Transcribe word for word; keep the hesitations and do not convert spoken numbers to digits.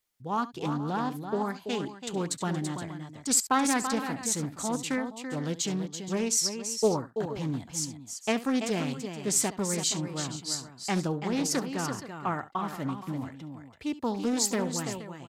walk in love or hate towards one another, despite our difference in culture, religion, race, or opinions. Every day, the separation grows, and the ways of God are often ignored. People lose their way,